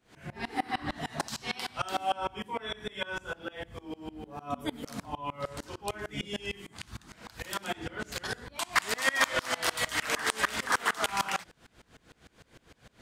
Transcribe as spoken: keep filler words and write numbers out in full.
uh, before anything else, I'd like to uh, welcome our supportive area manager, sir.